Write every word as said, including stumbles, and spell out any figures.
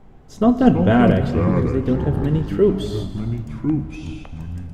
It's not that bad actually, because they don't have many troops.